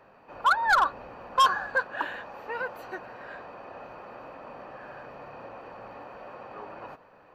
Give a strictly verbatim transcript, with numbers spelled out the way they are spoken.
Ah! Fett!